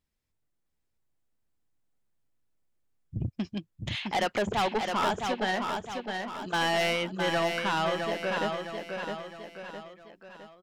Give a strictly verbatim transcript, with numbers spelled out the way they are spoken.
Era pra ser algo Era fácil, ser algo né? Fácil, né? Mas virou um caos e agora.